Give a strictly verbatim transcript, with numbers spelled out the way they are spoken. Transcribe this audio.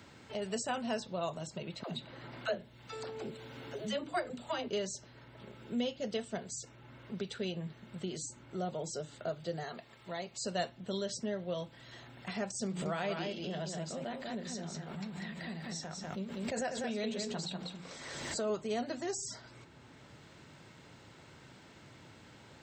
And the sound has, well, that's maybe too much. But the important point is make a difference between these levels of, of dynamic, right? So that the listener will have some variety. variety you know, it's you know, like, oh, that, that kind of sound. sound. Oh, that kind of sound. Because that's, that's where your interest comes from. So at the end of this...